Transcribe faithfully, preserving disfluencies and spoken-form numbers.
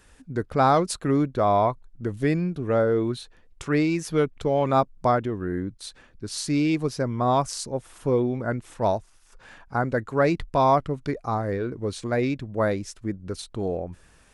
The clouds grew dark, the wind rose, trees were torn up by the roots, the sea was a mass of foam and froth, and a great part of the isle was laid waste with the storm.